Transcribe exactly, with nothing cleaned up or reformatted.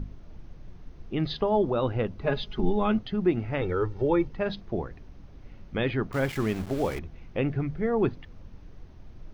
Install wellhead test tool on tubing hanger void test port. Measure pressure in void and compare with